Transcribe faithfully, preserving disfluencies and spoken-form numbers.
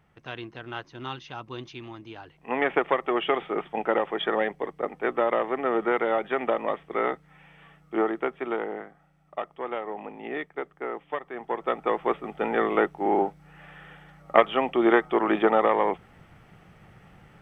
Secretar internațional și a Băncii Mondiale. Nu mi este foarte ușor să spun care au fost cele mai importante, dar având în vedere agenda noastră, prioritățile actuale a României, cred că foarte importante au fost întâlnirile cu adjunctul directorului general al